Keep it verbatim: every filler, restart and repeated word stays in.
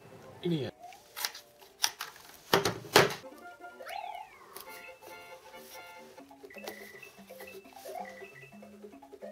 Ini ya.